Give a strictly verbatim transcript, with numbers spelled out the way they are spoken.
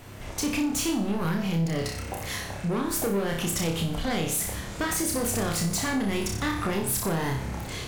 to continue unhindered. Whilst the work is taking place, buses will start and terminate at Great Square.